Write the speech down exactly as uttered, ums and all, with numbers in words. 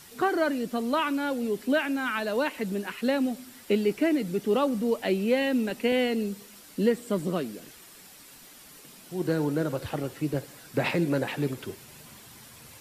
قرر يطلعنا ويطلعنا على واحد من أحلامه اللي كانت بتراوده أيام ما كان لسه صغير. هو ده واللي أنا بتحرك فيه ده ده حلم أنا حلمته.